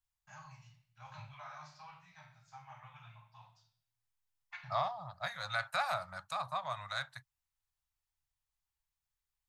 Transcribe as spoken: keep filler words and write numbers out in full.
قوي دي، اللي هو كان بيقول عليها ستار دي، كانت بتتسمى الراجل النطاط. اه ايوه، لعبتها لعبتها طبعا ولعبت.